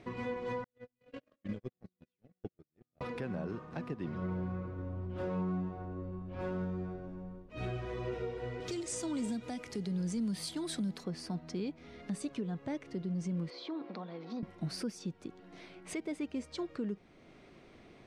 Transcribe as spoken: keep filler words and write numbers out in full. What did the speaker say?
Une retransmission proposée par Canal Académie. Quels sont les impacts de nos émotions sur notre santé, ainsi que l'impact de nos émotions dans la vie en société ? C'est à ces questions que le